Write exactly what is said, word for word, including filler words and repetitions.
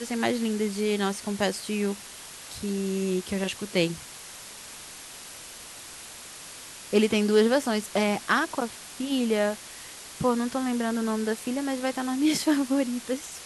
assim, mais linda de Nothing Compares to You que, que eu já escutei. Ele tem duas versões. É Aquafilha. Pô, não tô lembrando o nome da filha, mas vai estar nas minhas favoritas.